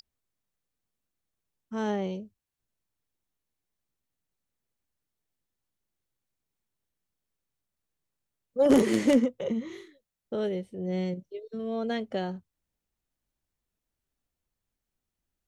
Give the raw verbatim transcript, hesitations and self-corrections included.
はい。そうですね。自分もなんか、